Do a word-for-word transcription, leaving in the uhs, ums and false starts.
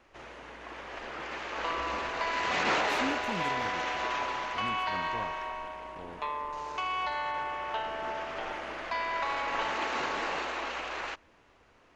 십육 점 늘어나고 있다는 부분과 어,